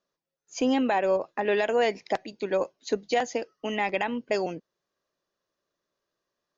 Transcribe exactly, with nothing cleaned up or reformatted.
Sin embargo, a lo largo del capítulo subyace una gran pregunta.